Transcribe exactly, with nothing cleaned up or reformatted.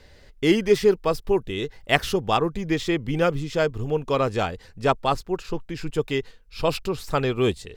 এই দেশের পাসপোর্টে একশো বারোটি দেশে বিনা ভিসায় ভ্রমণ করা যায়, যা পাসপোর্ট শক্তি সূচকে ষষ্ঠ স্থানে রয়েছে